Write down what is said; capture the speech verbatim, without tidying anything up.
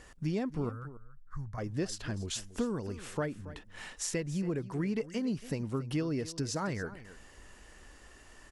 The emperor, who by this time was thoroughly frightened, said he would agree to anything Virgilius desired.